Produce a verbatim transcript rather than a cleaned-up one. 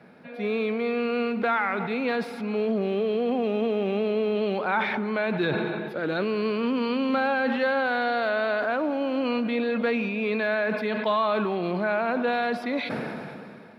يأتي من بعدي اسمه أحمد فلما جاءهم بالبينات قالوا هذا سحر